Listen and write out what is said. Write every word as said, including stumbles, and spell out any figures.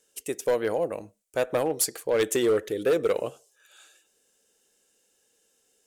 riktigt var vi har dem. Pat Mahomes är kvar i tio år till, det är bra.